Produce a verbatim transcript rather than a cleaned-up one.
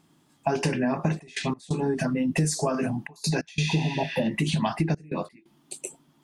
Al torneo partecipano solitamente squadre composte da cinque combattenti chiamati patrioti.